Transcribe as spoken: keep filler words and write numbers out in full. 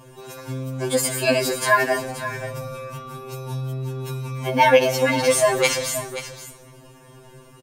Just a few little time, and there it is ready to service.